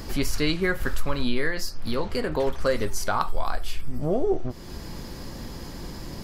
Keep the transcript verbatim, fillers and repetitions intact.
If you stay here for twenty years, you'll get a gold-plated stopwatch. Whoa.